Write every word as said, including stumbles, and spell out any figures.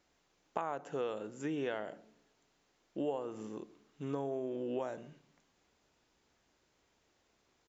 But there was no one.